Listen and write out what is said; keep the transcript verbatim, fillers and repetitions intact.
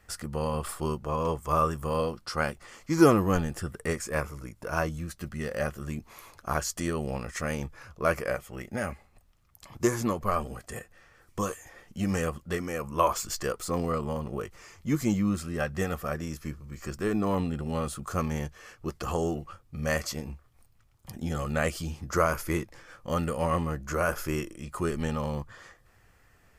basketball, football, volleyball, track, you're going to run into the ex-athlete. I used to be an athlete. I still want to train like an athlete. Now, there's no problem with that, but you may have they may have lost a step somewhere along the way. You can usually identify these people because they're normally the ones who come in with the whole matching, you know, Nike Dry Fit, Under Armour Dry Fit equipment on.